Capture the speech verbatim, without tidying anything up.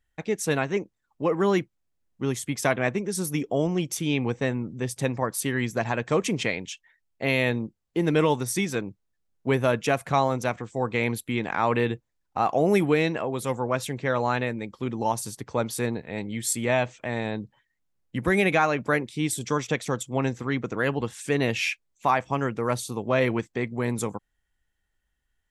brackets. And I think what really, really speaks out to me, I think this is the only team within this ten-part series that had a coaching change. And in the middle of the season, with uh, Jeff Collins after four games being outed, uh, only win was over Western Carolina and included losses to Clemson and U C F. And you bring in a guy like Brent Key, so Georgia Tech starts one and three, but they're able to finish five hundred the rest of the way with big wins over